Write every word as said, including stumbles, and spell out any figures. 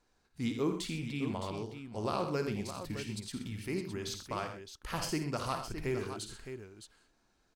The O T D model allowed lending institutions to evade risk by passing the hot potatoes